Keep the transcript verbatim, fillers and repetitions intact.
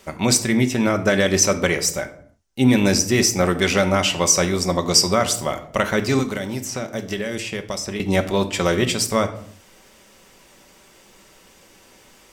Мы стремительно отдалялись от Бреста. Именно здесь, на рубеже нашего союзного государства, проходила граница, отделяющая последний оплот человечества